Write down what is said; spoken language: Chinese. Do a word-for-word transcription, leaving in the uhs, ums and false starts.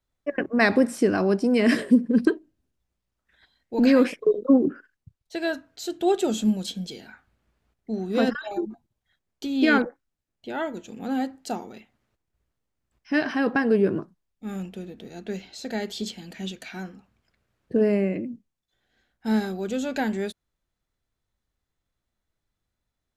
买不起了，我今年我看没有收入，这个是多久是母亲节啊？五月的好像第第二，第二个周末，那还早哎。还有还有半个月嘛。嗯，对对对啊，对，是该提前开始看了。对，哎，我就是感觉